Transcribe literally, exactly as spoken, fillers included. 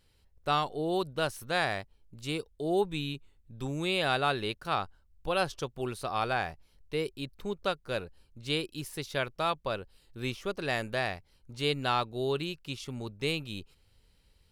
तां ओह् दसदा ऐ जे ओह् बी दुएं आह्‌ला लेखा भ्रश्ट पुलस आह्‌ला ऐ ते इत्थूं तक्कर जे इस शर्ता पर रिश्वत लैंदा ऐ जे नागोरी किश मुद्दें गी